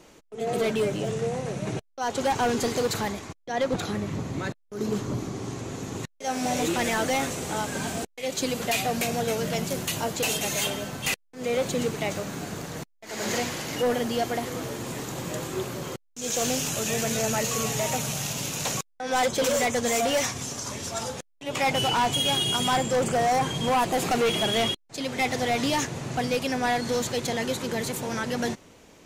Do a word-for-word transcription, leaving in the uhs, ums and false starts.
Ready हो गया तो आ चुका है। अब हम चलते कुछ खाने जा रहे कुछ खाने हम मोमोज खाने आ गए। मेरे चिली पोटैटो मोमोज हो गए कैंसिल। अब चिली पोटैटो ले रहे हम ले रहे चिली पोटैटो बन रहे। ऑर्डर दिया पड़ा ये चाउमीन और वो बन रहे हमारे चिली पोटैटो। हमारे चिली पोटैटो तो रेडी है। चिली पोटैटो तो आ चुके हैं। हमारे दोस्त गया है वो आता है उसका वेट कर रहे हैं। चिली पोटैटो तो रेडी है पर लेकिन हमारा दोस्त कहीं चला गया उसके घर से फ़ोन आ गया बस